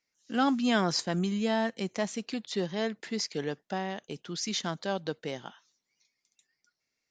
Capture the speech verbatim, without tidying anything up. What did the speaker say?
L'ambiance familiale est assez culturelle puisque le père est aussi chanteur d'opéra.